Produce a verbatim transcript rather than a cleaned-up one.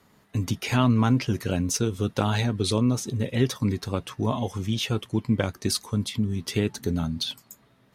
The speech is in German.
Die Kern-Mantel-Grenze wird daher besonders in der älteren Literatur auch Wiechert-Gutenberg-Diskontinuität genannt.